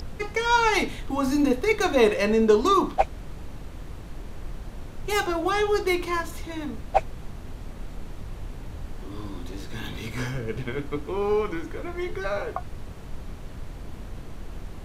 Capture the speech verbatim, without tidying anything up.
guy who was in the thick of it and in the loop. Yeah, but why would they cast him? Ooh, this is gonna be good. Ooh, this is gonna be good.